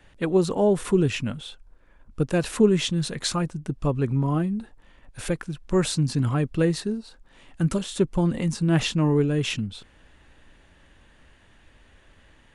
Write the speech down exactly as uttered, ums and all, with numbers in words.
It was all foolishness, but that foolishness excited the public mind, affected persons in high places, and touched upon international relations.